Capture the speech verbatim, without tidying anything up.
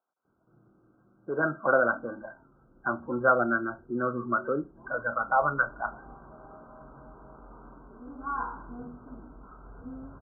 Eren fora de la senda. S'enfonsaven en espinosos matolls que els arrataven les cames.